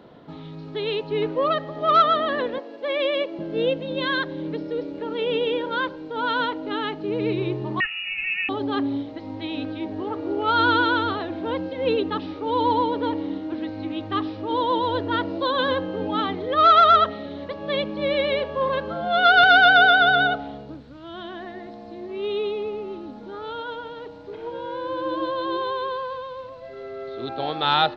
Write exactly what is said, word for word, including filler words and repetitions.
Sais-tu pourquoi je sais si bien souscrire à ce que tu proposes? Sais-tu pourquoi je suis ta chose? Je suis ta chose à ce point-là. Sais-tu pourquoi je suis de toi? Sous ton masque